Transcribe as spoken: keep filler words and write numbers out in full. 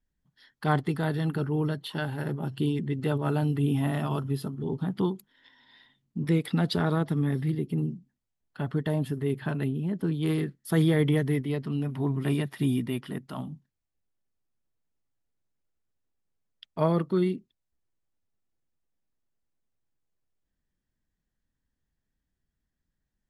कार्तिक आर्यन का रोल अच्छा है, बाकी विद्या बालन भी हैं और भी सब लोग हैं, तो देखना चाह रहा था मैं भी, लेकिन काफी टाइम से देखा नहीं है, तो ये सही आइडिया दे दिया तुमने, भूल भुलैया थ्री ही देख लेता हूँ। और कोई?